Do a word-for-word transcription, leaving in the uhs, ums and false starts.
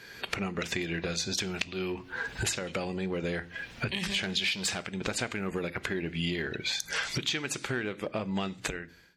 Penumbra Theatre does, is doing with Lou and Sarah Bellamy, where they're, a mm-hmm. transition is happening, but that's happening over like a period of years. With Jim, it's a period of a month or